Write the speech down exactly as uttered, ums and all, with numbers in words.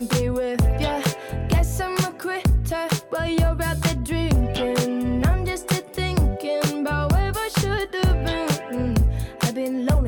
be with ya. Guess I'm a quitter while you're out there drinking. I'm just here thinking about where I should have been. I've been lonely